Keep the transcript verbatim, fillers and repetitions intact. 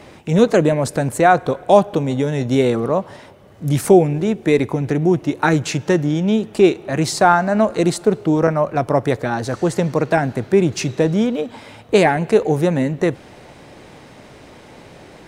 Inoltre abbiamo stanziato otto milioni di euro di fondi per i contributi ai cittadini che risanano e ristrutturano la propria casa. Questo è importante per i cittadini e anche ovviamente